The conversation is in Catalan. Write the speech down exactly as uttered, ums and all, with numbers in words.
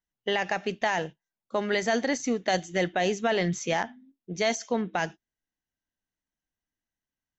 La capital, com les altres ciutats del País Valencià, ja és compacta.